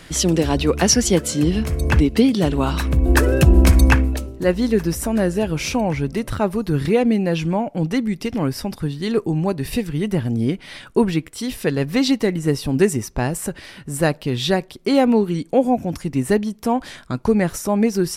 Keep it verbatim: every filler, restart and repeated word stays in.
Des radios associatives des Pays de la Loire. La ville de Saint-Nazaire change. Des travaux de réaménagement ont débuté dans le centre-ville au mois de février dernier. Objectif, la végétalisation des espaces. Zach, Jacques et Amaury ont rencontré des habitants, un commerçant, mais aussi